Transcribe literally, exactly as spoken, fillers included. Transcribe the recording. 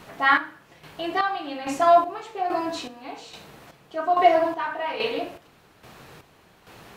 tá? Então, meninas, são algumas perguntinhas que eu vou perguntar pra ele.